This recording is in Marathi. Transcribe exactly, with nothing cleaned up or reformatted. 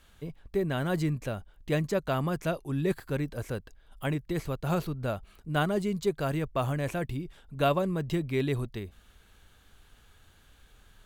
ते नानाजींचा, त्यांच्या कामाचा उल्लेख करीत असत आणि ते स्वतःसुद्धा नानाजींचे कार्य पाहण्यासाठी गावांमध्ये गेले होते.